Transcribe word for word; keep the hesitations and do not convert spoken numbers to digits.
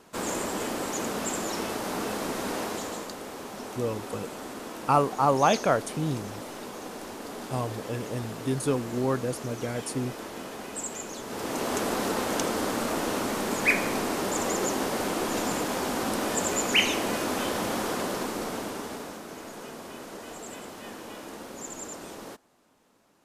Well, but I I like our team. Um, and, and Denzel Ward, that's my guy too.